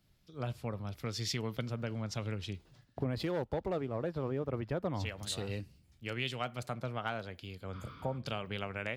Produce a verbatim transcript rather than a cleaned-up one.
les formes, però sí, sí, ho he pensat de començar a fer-ho així. Coneixíeu el poble Vilablareix? L'havíeu trepitjat o no? Sí, home, clar. Sí. Jo havia jugat bastantes vegades aquí contra, contra el Vilablareix.